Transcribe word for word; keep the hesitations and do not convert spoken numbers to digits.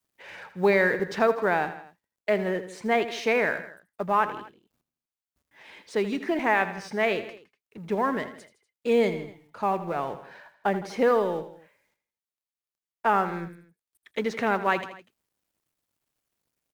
where the tok'ra and the snake share a body. So you could have the snake dormant in Caldwell until um, it just kind of like